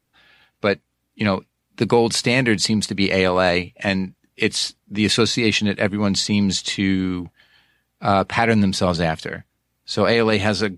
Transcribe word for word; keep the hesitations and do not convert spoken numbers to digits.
But, you know, the gold standard seems to be A L A, and it's the association that everyone seems to uh, pattern themselves after. So A L A has a